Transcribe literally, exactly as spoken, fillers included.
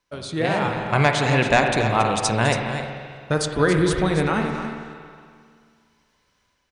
Yeah. I'm actually headed back to Amados tonight. That's great. Who's playing tonight?